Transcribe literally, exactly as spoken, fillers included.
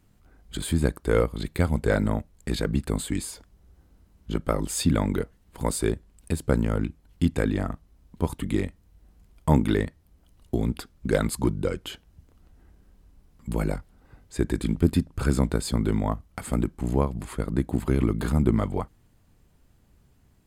Je suis acteur, j'ai quarante et un ans et j'habite en Suisse. Je parle six langues, français, espagnol, italien, portugais, anglais und ganz gut Deutsch. Voilà, c'était une petite présentation de moi afin de pouvoir vous faire découvrir le grain de ma voix.